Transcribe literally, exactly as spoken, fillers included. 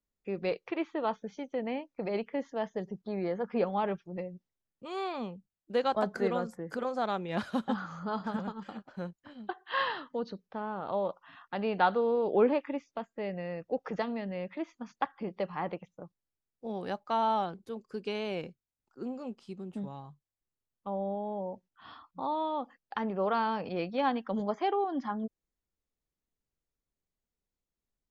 그 매, 크리스마스 시즌에 그 메리 크리스마스를 듣기 위해서 그 영화를 보는. 음, 내가 딱 맞지, 그런, 맞지. 그런 사람이야. 어, 좋다. 어, 아니, 나도 올해 크리스마스에는 꼭 그 장면을 크리스마스 딱 될 때 봐야 되겠어. 어, 약간 좀 그게 은근 기분 응. 좋아. 어, 어, 아니, 너랑 얘기하니까 뭔가 새로운 장,